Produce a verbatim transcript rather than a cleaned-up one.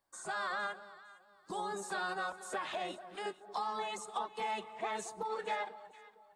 Saan, kun sanot sä hei, nyt olis okei, okay, Hesburger.